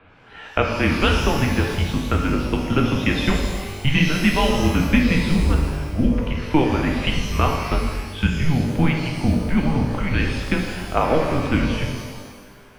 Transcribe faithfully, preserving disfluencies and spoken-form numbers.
Après vingt ans d'exercice au sein de l'association, il est l'un des membres de B C Zoom, groupe qui forme les Fils Mars. Ce duo poético-burlo-clunesque a rencontré le succès.